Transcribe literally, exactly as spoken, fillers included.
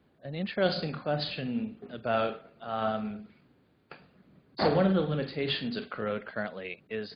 an interesting question about, um, so one of the limitations of Corrode currently is